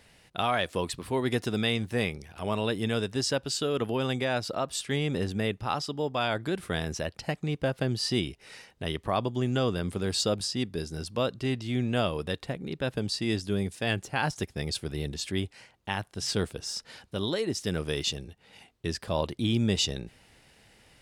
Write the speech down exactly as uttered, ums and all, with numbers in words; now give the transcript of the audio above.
All right, folks, before we get to the main thing, I want to let you know that this episode of Oil and Gas Upstream is made possible by our good friends at Technip F M C. Now, you probably know them for their subsea business, but did you know that Technip F M C is doing fantastic things for the industry at the surface? The latest innovation is called eMission.